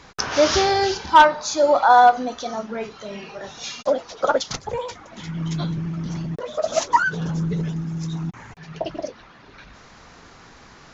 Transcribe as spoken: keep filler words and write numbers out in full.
This is part two of making a great thing. Oh, garbage. Okay.